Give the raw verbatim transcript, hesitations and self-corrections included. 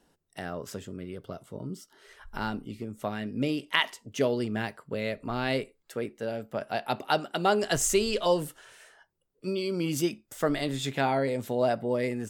our social media platforms. Um, you can find me at Jolie Mac, where my tweet that I've put, I, I'm among a sea of new music from Enter Shikari and Fall Out Boy, and